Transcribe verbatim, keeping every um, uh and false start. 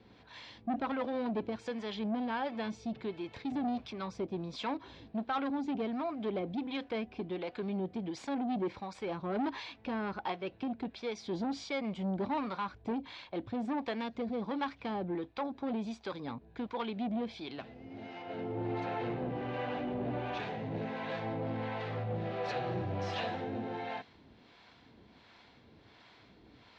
Nous parlerons des personnes âgées malades ainsi que des trisomiques dans cette émission. Nous parlerons également de la bibliothèque de la communauté de Saint-Louis des Français à Rome, car avec quelques pièces anciennes d'une grande rareté, elle présente un intérêt remarquable tant pour les historiens que pour les bibliophiles.